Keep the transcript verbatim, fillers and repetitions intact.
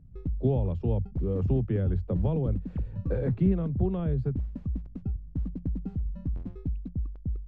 kuola suop, suupielistä valuen. Kiinan punaiset